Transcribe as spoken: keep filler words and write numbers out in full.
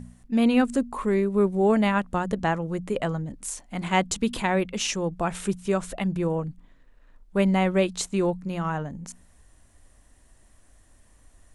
Many of the crew were worn out by the battle with the elements and had to be carried ashore by Frithjof and Bjorn when they reached the Orkney Islands.